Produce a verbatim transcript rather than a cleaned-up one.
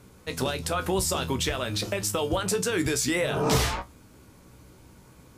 Lake Taupo Cycle Challenge. It's the one to do this year.